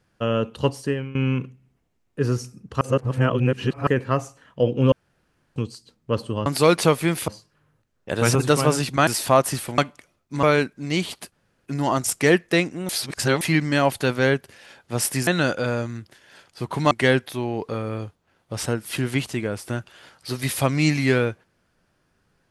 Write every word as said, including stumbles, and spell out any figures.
Äh, trotzdem ist es passend, dass du ein Geld hast, auch nutzt, was du Man hast. sollte auf jeden Fall, ja, das Weißt ist du, was halt ich das, was meine? ich meine. Das Fazit von man mal nicht nur ans Geld denken, es gibt sehr viel mehr auf der Welt, was die Sinne, ähm, so guck mal, Geld so, äh, was halt viel wichtiger ist, ne? So wie Familie,